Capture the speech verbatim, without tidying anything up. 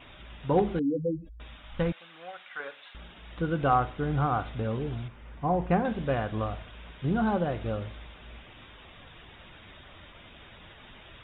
Both of you will be taking more trips to the doctor and hospital and all kinds of bad luck. You know how that goes.